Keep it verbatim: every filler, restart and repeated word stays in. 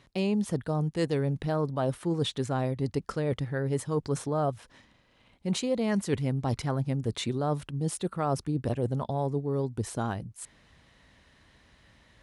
Ames had gone thither impelled by a foolish desire to declare to her his hopeless love, and she had answered him by telling him that she loved Mister Crosby better than all the world besides.